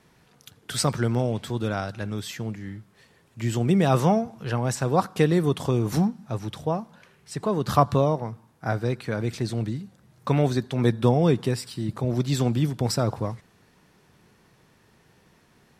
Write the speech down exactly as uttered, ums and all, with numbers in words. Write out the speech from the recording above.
tout simplement autour de la, de la notion du, du zombie. Mais avant, j'aimerais savoir quel est votre, vous, à vous trois, c'est quoi votre rapport avec, avec les zombies ? Comment vous êtes tombés dedans et qu'est-ce qui, quand on vous dit zombie, vous pensez à quoi ?